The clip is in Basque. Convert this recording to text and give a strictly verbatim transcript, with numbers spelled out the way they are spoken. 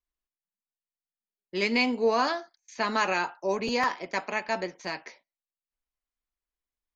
Lehenengoa, zamarra horia eta praka beltzak.